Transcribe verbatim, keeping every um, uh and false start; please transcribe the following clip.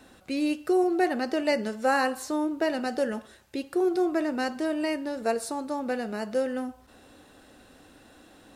Picon, belle Madeleine, valsons, belle Madelon. Picon donc, belle Madeleine, valsons donc, belle Madelon.